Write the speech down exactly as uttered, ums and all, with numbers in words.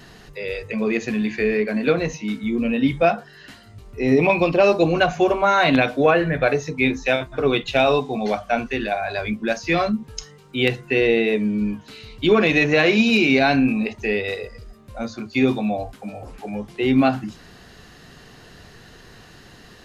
eh, tengo diez en el I F E de Canelones y, y uno en el I P A, eh, hemos encontrado como una forma en la cual me parece que se ha aprovechado como bastante la, la vinculación, y, este, y bueno, y desde ahí han, este, han surgido como, como, como temas distintos